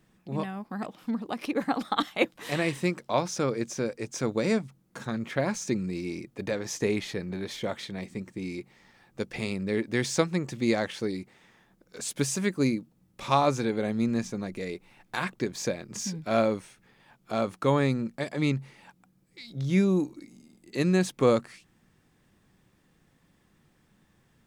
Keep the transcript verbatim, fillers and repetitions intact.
you well, know, we're we're lucky we're alive. And I think also it's a it's a way of contrasting the the devastation, the destruction. I think the the pain. There there's something to be actually specifically positive, and I mean this in like a active sense mm. of of going. I, I mean, you in this book.